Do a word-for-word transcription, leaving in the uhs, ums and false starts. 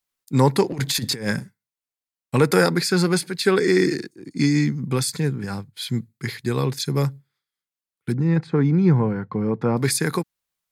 No to určitě. Ale to já bych se zabezpečil i, i vlastně, já bych dělal třeba klidně něco jiného, jako jo, to já bych si jako